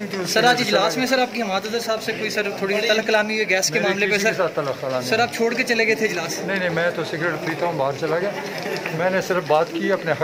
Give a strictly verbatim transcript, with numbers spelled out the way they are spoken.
Sir आज इजलास में सर आपकी हमाद साहब से कोई सर थोड़ी तलब कलामी हुई गैस के मामले पे सर सर आप छोड़ के चले गए थे इजलास? नहीं नहीं, मैं तो सिगरेट पीता हूँ, बाहर चला गया। मैंने सिर्फ बात की अपने